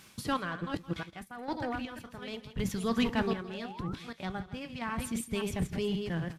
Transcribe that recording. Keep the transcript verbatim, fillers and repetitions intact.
Essa outra criança também que precisou do encaminhamento, ela teve a assistência feita